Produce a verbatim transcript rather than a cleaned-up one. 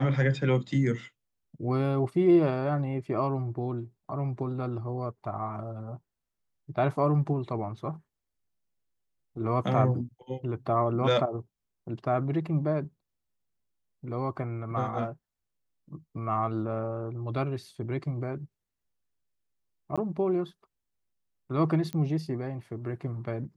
عامل حاجات حلوة كتير. و- وفي يعني في ارون بول ارون بول ده اللي هو بتاع، انت عارف ارون بول طبعا صح؟ اللي هو بتاع ارون بول. اللي بتاع اللي هو لا. بتاع اللي بتاع بريكنج باد، اللي هو كان آه. مع مع ال- المدرس في بريكنج باد. ارون بول يا اسطى، اللي هو كان اسمه جيسي باين في بريكنج باد.